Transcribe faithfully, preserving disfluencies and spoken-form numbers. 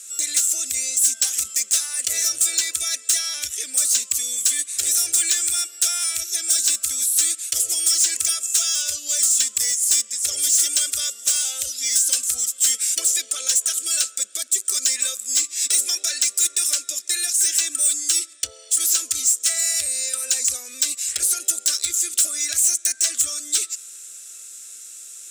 Téléphoner si t'arrêtes de garder. Ils ont fait les bâtards et moi j'ai tout vu. Ils ont voulu ma part et moi j'ai tout su. En ce moment j'ai le cafard, ouais je suis déçu. Désormais je suis moins bavard, ils sont foutus. Moi je fais pas la star, je me la pète pas, tu connais l'ovni. Et je m'en bats les couilles de remporter leur cérémonie. Je me sens pisté, oh là ils ont mis. Le son tout quand il fume trop, il a sa tête elle Johnny.